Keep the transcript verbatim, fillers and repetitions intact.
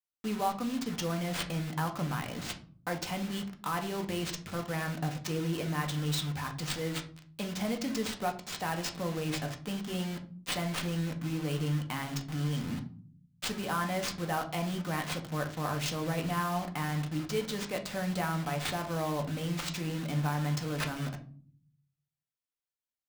We welcome you to join us in Alchemize, our ten-week audio-based program of daily imagination practices intended to disrupt status quo ways of thinking, sensing, relating, and being. To be honest, without any grant support for our show right now, and we did just get turned down by several mainstream environmentalism